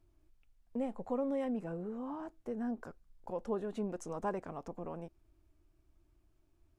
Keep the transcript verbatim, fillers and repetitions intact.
ね、心の闇がうわーってなんかこう登場人物の誰かのところに